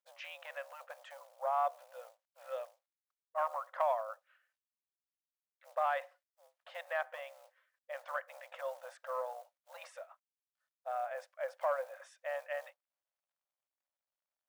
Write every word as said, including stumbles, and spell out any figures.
Jigen and Lupin to rob the the armored car by kidnapping and threatening to kill this girl, Lisa, uh, as as part of this. And and